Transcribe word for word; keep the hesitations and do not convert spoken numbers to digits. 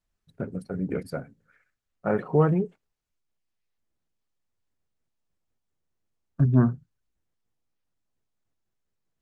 Está nuestra diosa. A ver, Juani. Ujú.